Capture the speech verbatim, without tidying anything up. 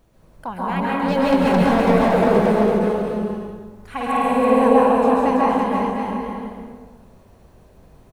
ก่อนหน้านี้ยังไม่เห็นใครจะรู้